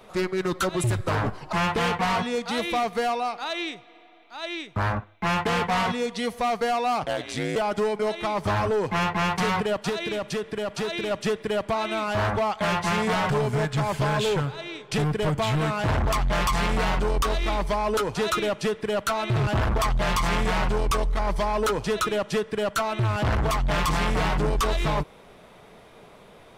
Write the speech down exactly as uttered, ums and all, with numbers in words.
termino com bucetão. Tem baile de favela. Aí, aí. Tem baile de favela. É dia do meu cavalo. De trepa, de trepa, de trepa, de trepa, de trepa na égua. É dia do meu cavalo. De trepa na égua. É dia do meu cavalo. De trepa, de trepa na égua. É dia do meu cavalo. De trepa, de trepa na égua. É dia do meu cavalo.